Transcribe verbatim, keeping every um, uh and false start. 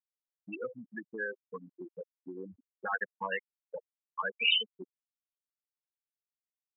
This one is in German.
Die öffentliche Konsultation klar gezeigt, dass es falsche Schritte